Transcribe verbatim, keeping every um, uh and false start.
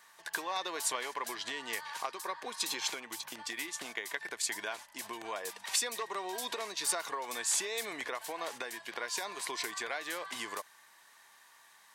Откладывать свое пробуждение, а то пропустите что-нибудь интересненькое, как это всегда и бывает. Всем доброго утра, на часах ровно семь. У микрофона Давид Петросян, вы слушаете радио Европа.